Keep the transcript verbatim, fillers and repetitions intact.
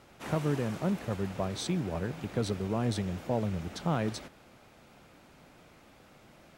covered and uncovered by seawater because of the rising and falling of the tides,